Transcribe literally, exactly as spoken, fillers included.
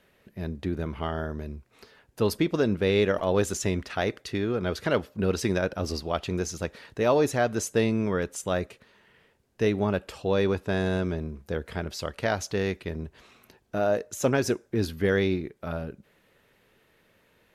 and do them harm. And those people that invade are always the same type too. And I was kind of noticing that as I was watching this, is like they always have this thing where it's like they want to toy with them and they're kind of sarcastic. And uh, sometimes it is very uh,